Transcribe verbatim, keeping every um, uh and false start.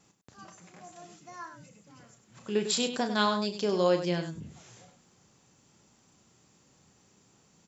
включи канал никелодеон